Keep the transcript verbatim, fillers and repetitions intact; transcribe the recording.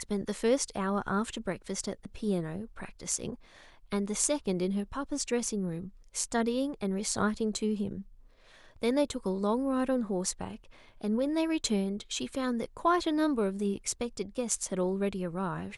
spent the first hour after breakfast at the piano, practicing, and the second in her papa's dressing room, studying and reciting to him. Then they took a long ride on horseback, and when they returned, she found that quite a number of the expected guests had already arrived.